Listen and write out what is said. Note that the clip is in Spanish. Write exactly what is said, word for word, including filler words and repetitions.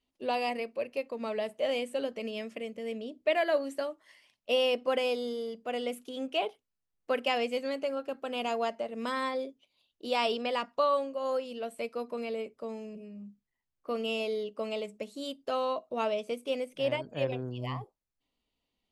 Lo agarré porque como hablaste de eso, lo tenía enfrente de mí, pero lo uso eh, por el, por el skincare, porque a veces me tengo que poner agua termal y ahí me la pongo y lo seco con el, con, con el, con el espejito, o a veces tienes que ir a la El, universidad. el,